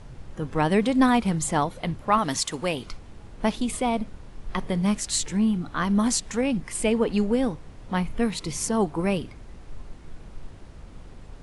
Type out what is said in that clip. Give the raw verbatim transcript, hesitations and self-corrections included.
The brother denied himself and promised to wait. But he said, "At the next stream I must drink, say what you will. My thirst is so great."